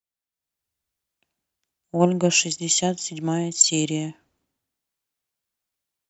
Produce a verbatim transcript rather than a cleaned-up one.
ольга шестьдесят седьмая серия